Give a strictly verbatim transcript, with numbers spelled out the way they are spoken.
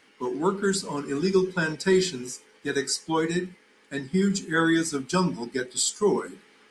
but workers on illegal plantations get exploited and huge areas of jungle get destroyed.